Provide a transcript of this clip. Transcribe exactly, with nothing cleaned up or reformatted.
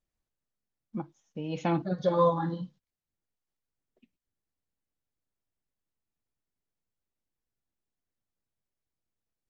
Ma sì, siamo ancora giovani.